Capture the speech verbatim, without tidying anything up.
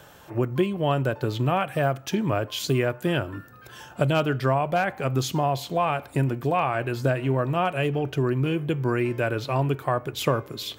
would be one that does not have too much C F M. Another drawback of the small slot in the Glide is that you are not able to remove debris that is on the carpet surface.